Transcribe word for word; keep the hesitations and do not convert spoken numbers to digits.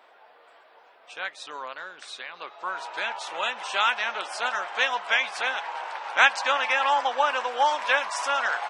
Checks the runner. Sam, the first pitch. Swing shot into center field. Base hit. That's going to get all the way to the wall, dead center.